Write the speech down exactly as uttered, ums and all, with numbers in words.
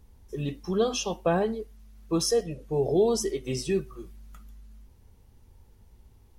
Les poulains champagne possèdent une peau rose et des yeux bleus.